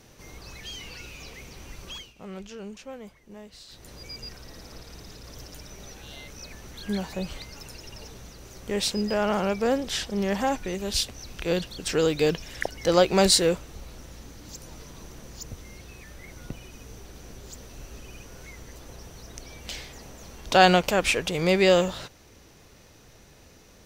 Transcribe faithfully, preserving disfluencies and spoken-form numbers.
one hundred twenty, nice. Nothing. You're sitting down on a bench and you're happy. That's good. That's really good. They like my zoo. Dino capture team. Maybe I'll